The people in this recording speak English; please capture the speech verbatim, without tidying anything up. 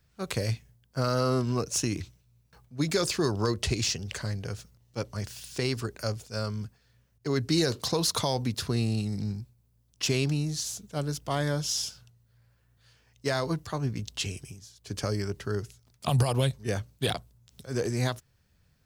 Okay. Um, let's see. We go through a rotation, kind of, but my favorite of them, it would be a close call between Jamie's that is by us. Yeah, it would probably be Jamie's, to tell you the truth. On Broadway? Yeah. Yeah. They have